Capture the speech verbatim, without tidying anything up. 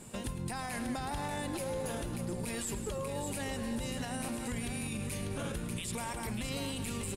Tired mind, yeah, the whistle blows and then I'm free. It's like an angel's